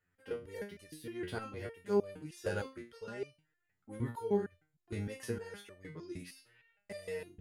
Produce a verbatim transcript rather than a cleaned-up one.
We have to get studio time. We have to go in. We set up. We play. We record. We mix and master. We release. And